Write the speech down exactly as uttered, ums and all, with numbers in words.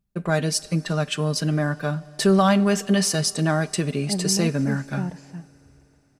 the brightest intellectuals in America, to align with and assist in our activities to save America.